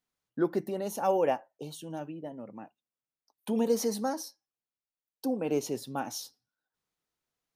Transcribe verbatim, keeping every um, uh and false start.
Lo que tienes ahora es una vida normal. ¿Tú mereces más? Tú mereces más.